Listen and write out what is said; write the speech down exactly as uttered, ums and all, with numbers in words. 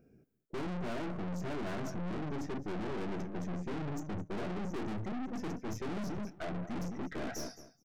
Cuenta con salas donde se promueven exposiciones temporales de distintas expresiones artísticas.